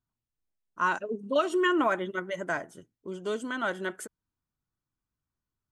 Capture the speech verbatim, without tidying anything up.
Ah, os dois menores, na verdade. Os dois menores, né? Porque